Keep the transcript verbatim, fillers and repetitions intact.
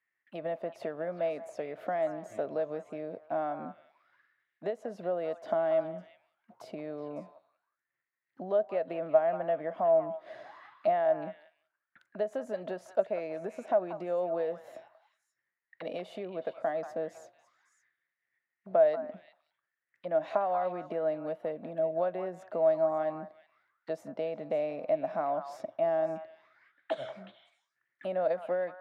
even if it's your roommates or your friends that live with you, um, this is really a time to look at the environment of your home. And this isn't just, okay, this is how we deal with an issue, with a crisis, but, you know, how are we dealing with it? You know, what is going on just day to day in the house? And, you know, if we're